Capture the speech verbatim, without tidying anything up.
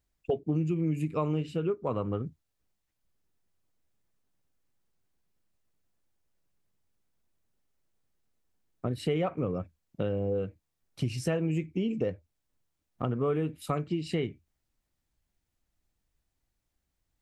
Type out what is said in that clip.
Toplumcu bir müzik anlayışları yok mu adamların? Hani şey yapmıyorlar. Ee, kişisel müzik değil de hani böyle sanki şey